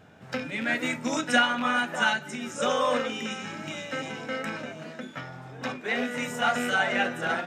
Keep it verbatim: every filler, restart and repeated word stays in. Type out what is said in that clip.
Nimelikuta matatizoni, mapenzi sasa yata